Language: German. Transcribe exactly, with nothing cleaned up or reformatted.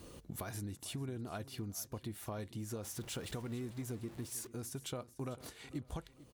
weiß ich nicht, TuneIn, iTunes, Spotify, Deezer, Stitcher. Ich glaube, nee, Deezer geht nicht, äh, Stitcher. Oder im Pod